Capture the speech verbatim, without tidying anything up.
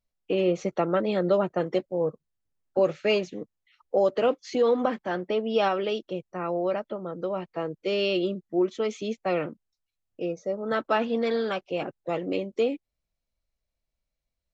eh, se están manejando bastante por, por Facebook. Otra opción bastante viable y que está ahora tomando bastante impulso es Instagram. Esa es una página en la que actualmente